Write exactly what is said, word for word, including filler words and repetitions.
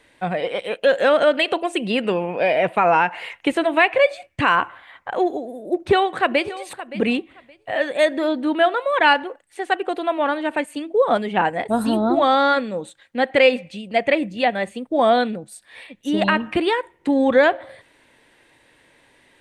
Ah, Eu, eu, eu- eu nem tô conseguindo é, é, falar, porque você não vai acreditar o, o, o que eu acabei de descobrir é, é do, do meu namorado. Você sabe que eu tô namorando já faz cinco anos já, né? Cinco Aham, anos. Não é três dias, não é três dias, não, é cinco anos. E a sim. criatura